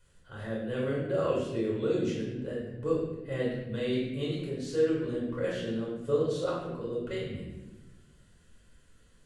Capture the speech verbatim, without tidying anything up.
I have never indulged the illusion that the book had made any considerable impression on philosophical opinion.